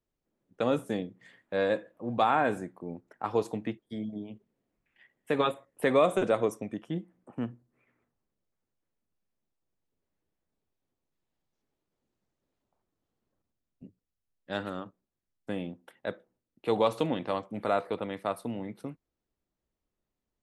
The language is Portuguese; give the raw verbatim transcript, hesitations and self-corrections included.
Então, assim, é, o básico, arroz com piqui. Você gosta, você gosta de arroz com piqui? Hum. Aham, sim. É que eu gosto muito, é um prato que eu também faço muito.